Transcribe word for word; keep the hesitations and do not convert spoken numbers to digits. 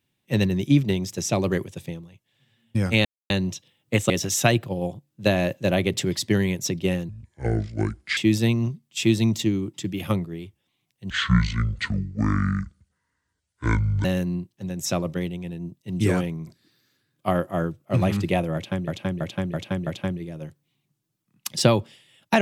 and then in the evenings to celebrate with the family. Yeah. And, and it's like, it's a cycle that, that I get to experience again of like choosing, choosing to, to be hungry and choosing to wait and then, and then celebrating and in, enjoying yeah. our, our, our mm-hmm. life together, our time, our time, our time, our time, our time together. So